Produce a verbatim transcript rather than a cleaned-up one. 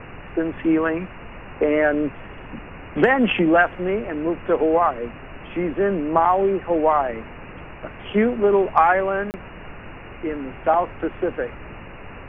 and healing. And then she left me and moved to Hawaii. She's in Maui, Hawaii, a cute little island in the South Pacific.